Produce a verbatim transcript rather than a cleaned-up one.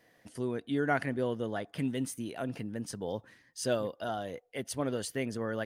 fluent. You're not going to be able to like convince the unconvincible. So uh, it's one of those things where like